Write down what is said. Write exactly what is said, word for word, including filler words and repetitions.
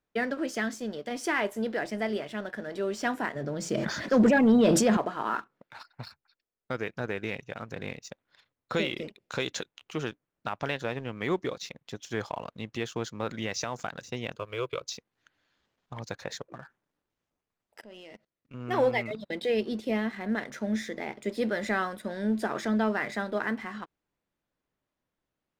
别人都会相信你，但下一次你表现在脸上的可能就是相反的东西。那我不知道你演技好不好啊？那得那得练一下，那得练一下。可以对对，可以，这就是哪怕练出来就是没有表情就最好了。你别说什么脸相反的，先演到没有表情，然后再开始玩。可以。那我感觉嗯，你们这一天还蛮充实的呀，就基本上从早上到晚上都安排好。